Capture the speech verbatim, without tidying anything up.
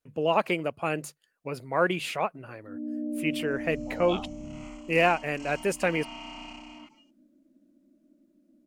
blocking the punt was Marty Schottenheimer, future head coach. Wow. Yeah, and at this time he's